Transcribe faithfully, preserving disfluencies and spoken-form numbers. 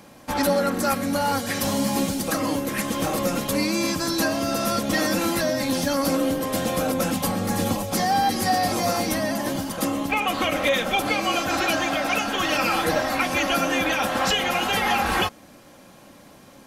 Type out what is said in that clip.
You know what I'm talking about? Be the love generation. Yeah, yeah, yeah, yeah. Vamos, Jorge. Buscamos la tercera cifra con la tuya. Aquí está Valdivia. Sigue Valdivia.